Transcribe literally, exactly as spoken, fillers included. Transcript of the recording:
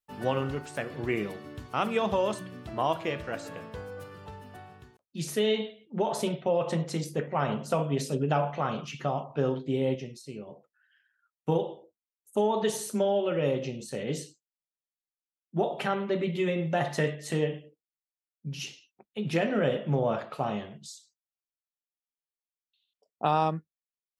one hundred percent real. I'm your host, Mark A. Preston. You say what's important is the clients. Obviously, without clients, you can't build the agency up. But for the smaller agencies, what can they be doing better to g- generate more clients? Um,